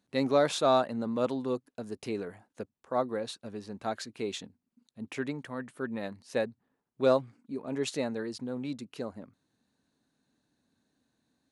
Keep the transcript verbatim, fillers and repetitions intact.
Danglars saw in the muddled look of the tailor the progress of his intoxication, and turning toward Ferdinand, said, "Well, you understand there is no need to kill him."